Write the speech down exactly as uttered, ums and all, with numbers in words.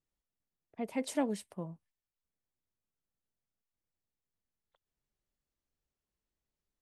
빨리 탈출하고 싶어.